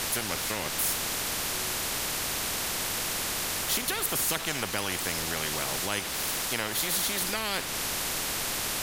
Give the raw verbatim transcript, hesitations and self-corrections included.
It's in my throat. She does the suck in the belly thing really well. Like, you know, she's she's not